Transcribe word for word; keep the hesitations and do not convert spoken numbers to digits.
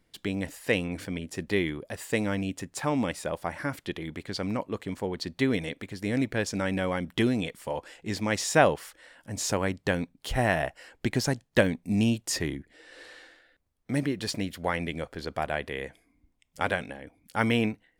being a thing for me to do, a thing I need to tell myself I have to do because I'm not looking forward to doing it, because the only person I know I'm doing it for is myself, and so I don't care because I don't need to. Maybe it just needs winding up as a bad idea. I don't know. I mean,